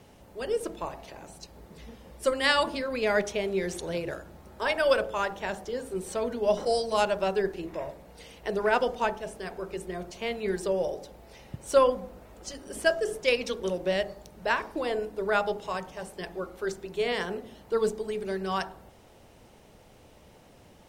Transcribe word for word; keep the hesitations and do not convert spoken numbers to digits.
What is a podcast? So now here we are ten years later. I know what a podcast is, and so do a whole lot of other people. And the Rabble Podcast Network is now ten years old. So to set the stage a little bit, back when the Rabble Podcast Network first began, there was, believe it or not,